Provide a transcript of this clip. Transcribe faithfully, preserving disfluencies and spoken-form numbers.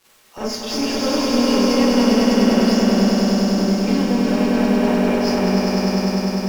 Als psycholoog moet je zeer nauwlettend luisteren.